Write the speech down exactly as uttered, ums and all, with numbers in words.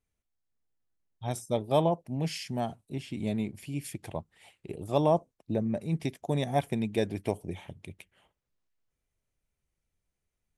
هسا غلط مش مع إشي، يعني في فكرة غلط لما أنت تكوني عارفة إنك قادرة تاخذي حقك.